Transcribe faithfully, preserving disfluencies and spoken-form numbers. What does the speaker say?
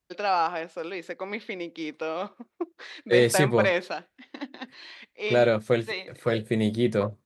el trabajo, eso lo hice con mi finiquito de Eh, esta sí, po. empresa. Y Claro, fue el, sí, fue el finiquito.